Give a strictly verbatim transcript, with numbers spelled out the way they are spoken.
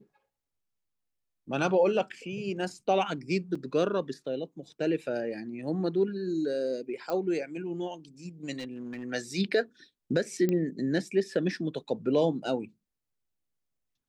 ما انا بقول لك في ناس طالعه جديد بتجرب ستايلات مختلفه، يعني هم دول آه، بيحاولوا يعملوا نوع جديد من ال- من المزيكا، بس ال- الناس لسه مش متقبلاهم قوي.